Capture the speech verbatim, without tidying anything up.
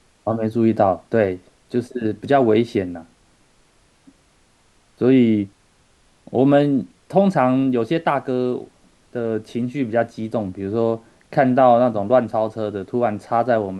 哦，没注意到，对，就是比较危险呐，所以我们通常有些大哥的情绪比较激动，比如说看到那种乱超车的突然插在我们